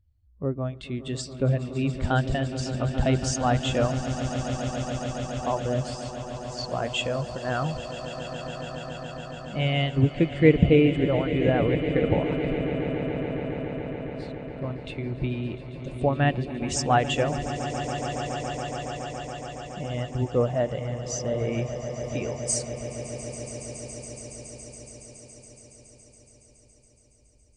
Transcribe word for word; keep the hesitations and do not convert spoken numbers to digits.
we're going to just go ahead and leave content of type slideshow. Call this slideshow for now. And we could create a page. We don't want to do that. We're going to create a block. It's going to be, the format is going to be slideshow. And we'll go ahead and say fields.